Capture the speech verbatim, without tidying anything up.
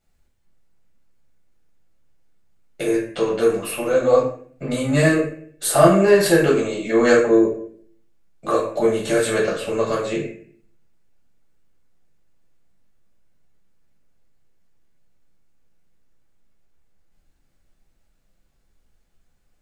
えっと、でもそれがにねん、さんねん生の時にようやく学校に行き始めた、そんな感じ。